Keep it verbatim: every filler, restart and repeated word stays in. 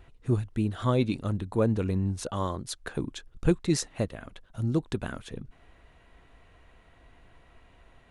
who had been hiding under Gwendolyn's aunt's coat, poked his head out and looked about him.